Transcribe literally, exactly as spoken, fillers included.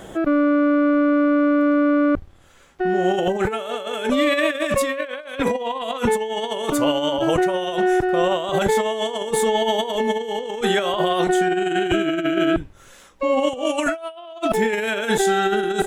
牧人夜间唤作草场，看守所牧羊群。忽然天使